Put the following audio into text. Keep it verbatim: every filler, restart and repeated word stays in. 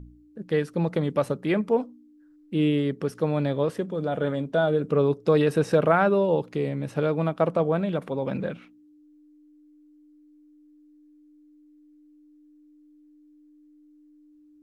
que es como que mi pasatiempo. Y pues como negocio, pues la reventa del producto ya esté cerrado o que me salga alguna carta buena y la puedo vender.